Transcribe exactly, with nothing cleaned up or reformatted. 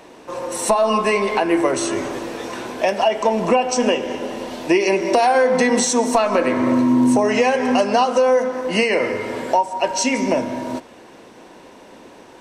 founding anniversary. And I congratulate the entire Dimsu family for yet another year of achievement